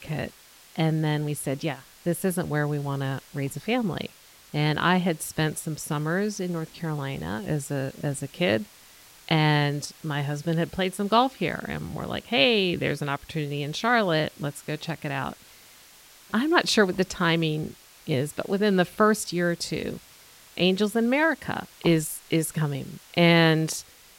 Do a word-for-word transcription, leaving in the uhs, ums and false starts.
advocate. And then we said, yeah, this isn't where we want to raise a family. And I had spent some summers in North Carolina as a as a kid. And my husband had played some golf here. And we're like, hey, there's an opportunity in Charlotte. Let's go check it out. I'm not sure what the timing is, but within the first year or two, Angels in America is is coming. And